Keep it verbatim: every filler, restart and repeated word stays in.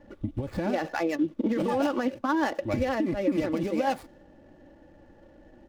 What's that? Yes, I am. You're yeah. blowing up my spot. Right. Yes, I am. Yeah, but you left.